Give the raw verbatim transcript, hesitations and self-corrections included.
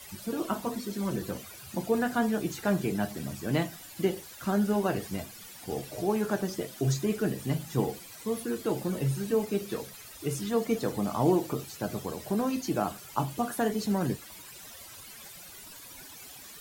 それを圧迫してしまうんですよ。まあ、こんな感じの位置関係になってますよね。で、肝臓がですね、こう、こういう形で押していくんですね、腸。そうすると、この S 状結腸、S 状結腸、この青くしたところ、この位置が圧迫されてしまうんです。